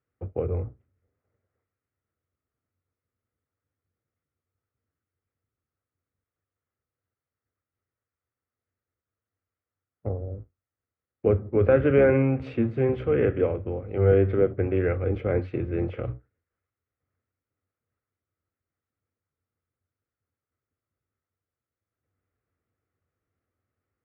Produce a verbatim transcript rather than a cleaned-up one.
活动。哦，我我在这边骑自行车也比较多，因为这边本地人很喜欢骑自行车。